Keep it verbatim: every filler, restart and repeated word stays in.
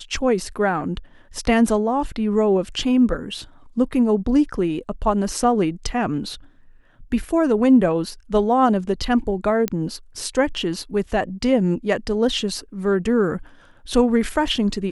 choice ground, stands a lofty row of chambers, looking obliquely upon the sullied Thames. Before the windows, the lawn of the Temple Gardens stretches with that dim yet delicious verdure, so refreshing to the